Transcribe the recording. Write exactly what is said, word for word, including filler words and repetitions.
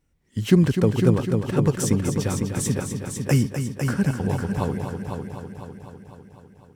ꯌꯨꯝꯗ ꯇꯧꯒꯗꯕ ꯊꯕꯛꯁꯤꯡꯒꯤ ꯆꯥꯡ ꯑꯁꯤꯗ ꯑꯩ ꯈꯔ ꯑꯋꯥꯕ ꯐꯥꯎꯏ꯫